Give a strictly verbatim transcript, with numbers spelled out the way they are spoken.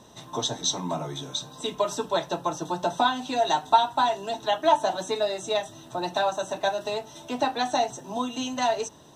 cosas que son maravillosas. Sí, por supuesto, por supuesto. Fangio, la papa, en nuestra plaza, recién lo decías cuando estabas acercándote, que esta plaza es muy linda. Es